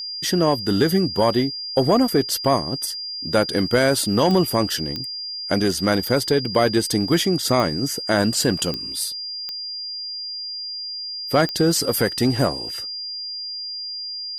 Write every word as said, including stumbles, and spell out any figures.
of the living body or one of its parts that impairs normal functioning and is manifested by distinguishing signs and symptoms. Factors affecting health.